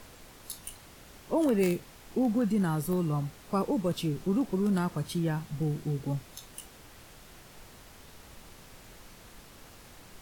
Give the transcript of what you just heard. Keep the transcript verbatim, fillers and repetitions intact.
O nwere ugwu dị n'azụ ụlọ m. Kwa ụbọchị urukwuru na-akwachi ya bụ ugwu.